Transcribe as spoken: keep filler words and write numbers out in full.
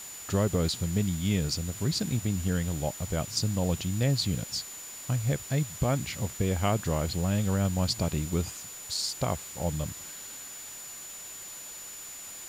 Drobos for many years and have recently been hearing a lot about Synology N A S units. I have a bunch of bare hard drives laying around my study with stuff on them.